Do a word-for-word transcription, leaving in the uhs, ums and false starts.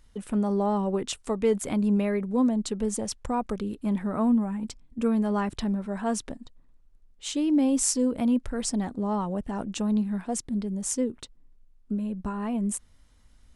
from the law which forbids any married woman to possess property in her own right during the lifetime of her husband. She may sue any person at law without joining her husband in the suit, may buy and